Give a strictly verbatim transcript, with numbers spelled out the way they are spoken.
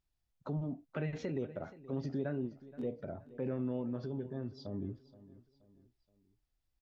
Como parece lepra, como si tuvieran lepra, pero no, no se convierten en zombies.